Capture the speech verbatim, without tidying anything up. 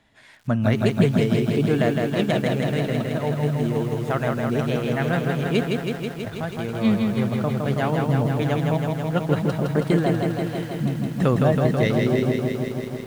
Mình nghĩ ít như vậy kiểu như là nếu giờ này mình ôn ôn nhiều sau này mình nghĩ vậy năm đó mình ít ít ít khó chịu rồi nhưng mà không phải giấu nhau cái giống rất là đó chính là thường thôi chị.